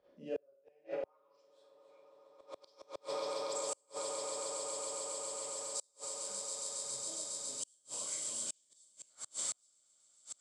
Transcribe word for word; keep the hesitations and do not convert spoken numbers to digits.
e a matéria